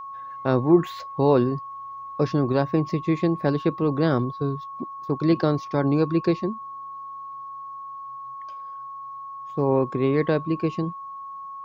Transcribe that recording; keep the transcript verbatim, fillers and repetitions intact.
Uh, Woods Hole Oceanography Institution Fellowship Program. So, so click on Start New Application. So create application.